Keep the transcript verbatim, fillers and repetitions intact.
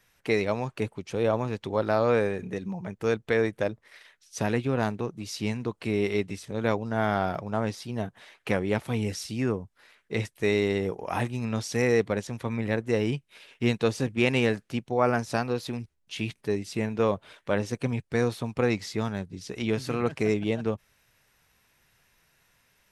que digamos que escuchó, digamos, estuvo al lado de- del momento del pedo y tal, sale llorando diciendo que, eh, diciéndole a una, una vecina que había fallecido, este, o alguien, no sé, parece un familiar de ahí, y entonces viene y el tipo va lanzándose un chiste diciendo, parece que mis pedos son predicciones, dice, y yo solo lo quedé viendo.